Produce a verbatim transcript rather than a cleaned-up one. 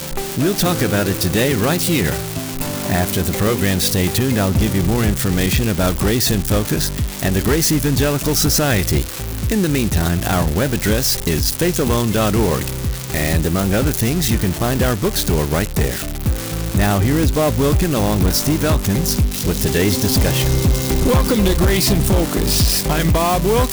We'll talk about it today right here. After the program, stay tuned. I'll give you more information about Grace in Focus and the Grace Evangelical Society. In the meantime, our web address is faith alone dot org, and among other things, you can find our bookstore right there. Now, here is Bob Wilkin along with Steve Elkins with today's discussion. Welcome to Grace in Focus. I'm Bob Wilkin.